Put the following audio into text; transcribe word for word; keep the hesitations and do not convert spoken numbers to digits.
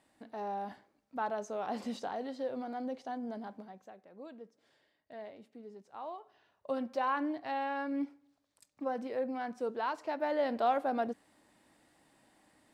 Äh, war da so alte Steilische umeinander gestanden. Dann hat man halt gesagt, ja gut, jetzt, äh, ich spiele das jetzt auch. Und dann ähm, wollte ich irgendwann zur Blaskapelle im Dorf, weil man das